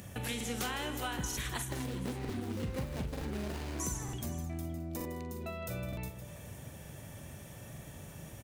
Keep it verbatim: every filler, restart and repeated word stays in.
Призываю вас оставить